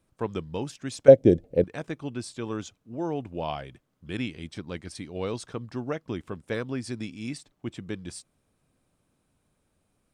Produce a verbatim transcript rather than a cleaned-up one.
from the most respected and ethical distillers worldwide. Many ancient legacy oils come directly from families in the East which have been dis-